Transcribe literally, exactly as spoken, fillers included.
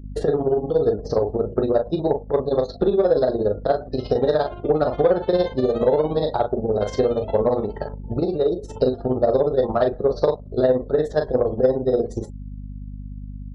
es el mundo del software privativo, porque nos priva de la libertad y genera una fuerte y enorme acumulación económica. Bill Gates, el fundador de Microsoft, la empresa que nos vende el sistema